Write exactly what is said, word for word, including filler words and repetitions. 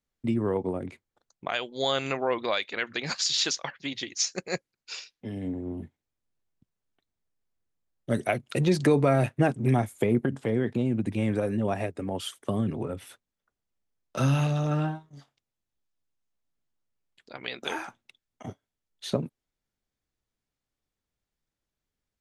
D roguelike. My one roguelike, and everything else is just R P Gs. Mm. Like I, I just go by not my favorite favorite games, but the games I know I had the most fun with. Uh, I mean, the some